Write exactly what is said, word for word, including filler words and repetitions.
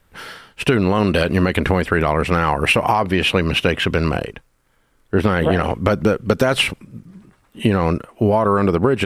student loan debt and you're making twenty-three dollars an hour. So obviously mistakes have been made. There's not, right. you know, but, but, but that's, you know, water under the bridge.